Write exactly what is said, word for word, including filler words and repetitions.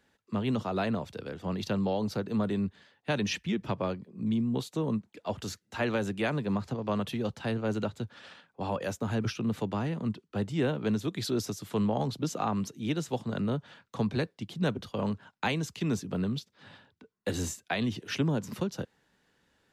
Marie noch alleine auf der Welt war und ich dann morgens halt immer den, ja, den Spielpapa mimen musste und auch das teilweise gerne gemacht habe, aber natürlich auch teilweise dachte, wow, erst eine halbe Stunde vorbei. Und bei dir, wenn es wirklich so ist, dass du von morgens bis abends jedes Wochenende komplett die Kinderbetreuung eines Kindes übernimmst, es ist eigentlich schlimmer als in Vollzeit.